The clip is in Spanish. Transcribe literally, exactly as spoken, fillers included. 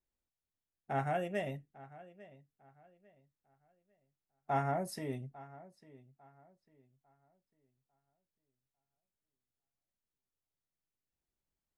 Ajá, dime. Ajá, dime. Ajá, dime. Ajá, dime. Ajá, sí. Ajá, sí. Ajá, sí. Ajá, sí.